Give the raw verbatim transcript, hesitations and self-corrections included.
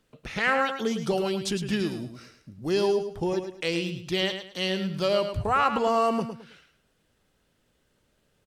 apparently going to do will put a dent in the problem.